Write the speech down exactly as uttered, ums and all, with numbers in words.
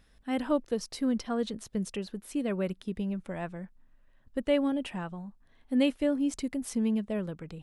I had hoped those two intelligent spinsters would see their way to keeping him forever. But they want to travel, and they feel he's too consuming of their liberty.